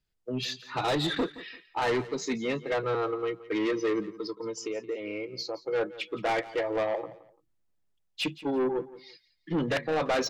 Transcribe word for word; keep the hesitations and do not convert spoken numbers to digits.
um estágio, aí eu consegui entrar na, numa empresa, aí depois eu comecei a D M, só pra, tipo, dar aquela, tipo, dar aquela base